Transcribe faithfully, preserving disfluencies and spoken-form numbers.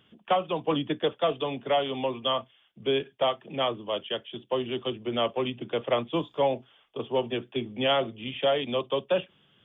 każdą politykę w każdym kraju można by tak nazwać. Jak się spojrzy choćby na politykę francuską, dosłownie w tych dniach, dzisiaj, no to też